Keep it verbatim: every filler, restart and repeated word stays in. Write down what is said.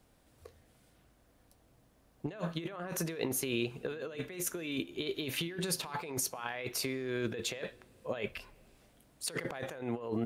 No, you don't have to do it in C. Like, basically, if you're just talking S P Y to the chip, like, CircuitPython will